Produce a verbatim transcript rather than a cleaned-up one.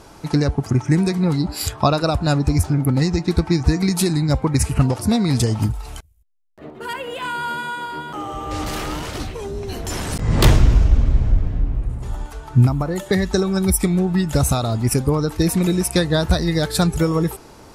के लिए आपको पूरी फिल्म देखनी होगी। और अगर आपने अभी तक इस फिल्म को नहीं देखी तो प्लीज़ देख लीजिए, लिंक आपको डिस्क्रिप्शन बॉक्स में मिल जाएगी। नंबर एक पे है तेलुगु लैंग्वेज की मूवी दशहरा, जिसे दो हज़ार तेईस में रिलीज किया गया था। एक एक्शन थ्रिलर वाली